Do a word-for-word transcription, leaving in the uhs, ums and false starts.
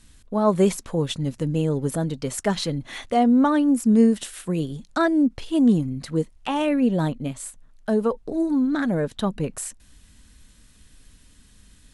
While this portion of the meal was under discussion, their minds moved free, unpinioned with airy lightness, over all manner of topics.